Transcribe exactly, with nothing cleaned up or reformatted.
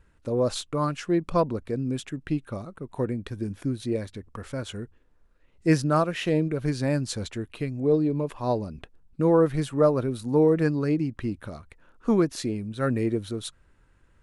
Though a staunch Republican, Mister Peacock, according to the enthusiastic professor, is not ashamed of his ancestor, King William of Holland, nor of his relatives Lord and Lady Peacock, who, it seems, are natives of